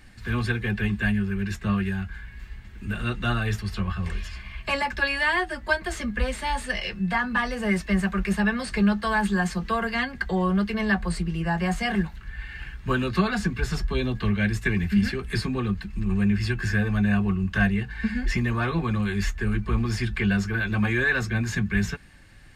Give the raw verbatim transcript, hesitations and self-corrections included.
Tenemos cerca de treinta años de haber estado ya dada, dada a estos trabajadores. En la actualidad, ¿cuántas empresas dan vales de despensa? Porque sabemos que no todas las otorgan o no tienen la posibilidad de hacerlo. Bueno, todas las empresas pueden otorgar este beneficio. Uh-huh. Es un, un beneficio que se da de manera voluntaria. Uh-huh. Sin embargo, bueno, este, hoy podemos decir que las, la mayoría de las grandes empresas